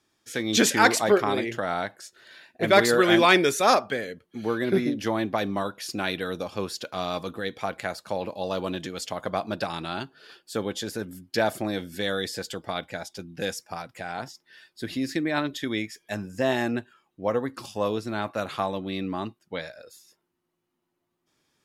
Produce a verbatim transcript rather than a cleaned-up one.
singing Just two expertly. iconic tracks. And We've actually really lined this up, babe. We're going to be joined by Mark Snyder, the host of a great podcast called All I Want to Do Is Talk About Madonna. So, which is a, definitely a very sister podcast to this podcast. So he's going to be on in two weeks. And then what are we closing out that Halloween month with?